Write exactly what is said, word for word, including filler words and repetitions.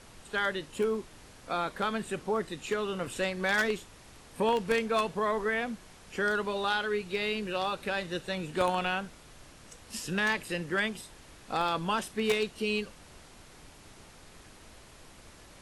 started to uh, come and support the Children of Saint Mary's. Full bingo program, charitable lottery games, all kinds of things going on. Snacks and drinks. Uh, must be eighteen